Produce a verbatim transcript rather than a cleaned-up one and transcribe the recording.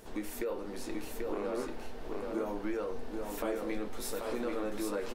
We feel the music, we feel the music. We are real, we are five million percent. We're not gonna do like